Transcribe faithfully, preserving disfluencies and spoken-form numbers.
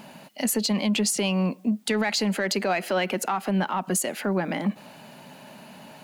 is such an interesting direction for it to go. I feel like it's often the opposite for women.